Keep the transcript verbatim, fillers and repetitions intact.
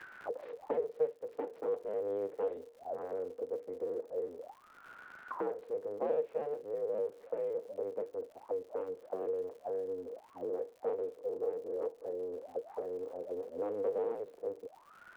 In the U K, um, particularly do a currency conversion, euros to the difference between pounds, sterling and U S dollars, although we often obtain a number of items.